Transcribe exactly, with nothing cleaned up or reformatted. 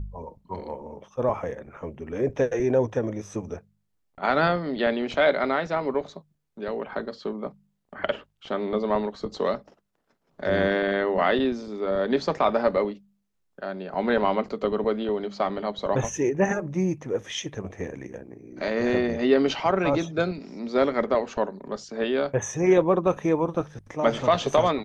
اه اه اه بصراحة يعني الحمد لله. انت ايه ناوي تعمل ايه الصيف ده؟ انا يعني مش عارف، انا عايز اعمل رخصه. دي اول حاجه الصيف ده، حلو عشان لازم اعمل رخصه سواقه. مم. أه وعايز أه نفسي اطلع دهب قوي. يعني عمري ما عملت التجربه دي ونفسي اعملها بصراحه. بس دهب دي تبقى في الشتاء متهيألي، يعني دهب أه ما هي مش حر تطلعش. جدا زي الغردقه وشرم، بس هي بس هي برضك هي برضك ما تطلعش ولا تنفعش تسع طبعا.